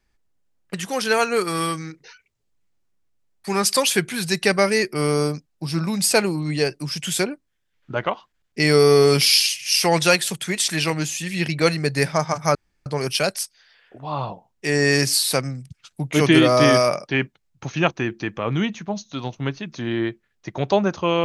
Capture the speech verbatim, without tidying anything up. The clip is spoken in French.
Et du coup, en général, euh, pour l'instant, je fais plus des cabarets euh, où je loue une salle où, il y a, où je suis tout seul. D'accord? Et euh, je je suis en direct sur Twitch, les gens me suivent, ils rigolent, ils mettent des ha ha ha dans le chat. Waouh. Et ça me Mais procure de t'es, t'es, la... t'es, pour finir, t'es, t'es pas ennuyé, tu penses, dans ton métier? T'es, t'es content d'être, euh,